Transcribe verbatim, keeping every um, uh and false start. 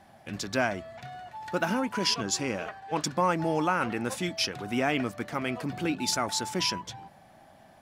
and today. But the Hare Krishnas here want to buy more land in the future with the aim of becoming completely self-sufficient.